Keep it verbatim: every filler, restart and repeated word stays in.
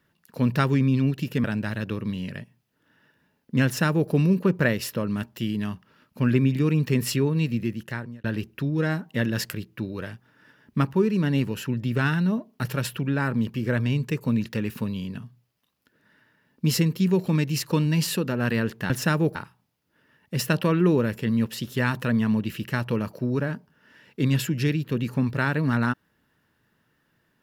Contavo i minuti che per andare a dormire. Mi alzavo comunque presto al mattino, con le migliori intenzioni di dedicarmi alla lettura e alla scrittura, ma poi rimanevo sul divano a trastullarmi pigramente con il telefonino. Mi sentivo come disconnesso dalla realtà. Alzavo qua. È stato allora che il mio psichiatra mi ha modificato la cura e mi ha suggerito di comprare una lampada.